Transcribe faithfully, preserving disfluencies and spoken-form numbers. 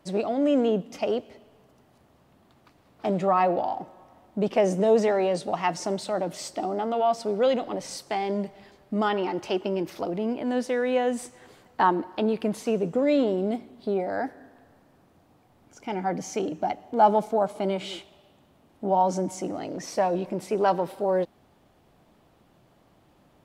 We only need tape and drywall because those areas will have some sort of stone on the wall. So we really don't want to spend money on taping and floating in those areas. Um, and you can see the green here. It's kind of hard to see, but level four finish walls and ceilings. So you can see level four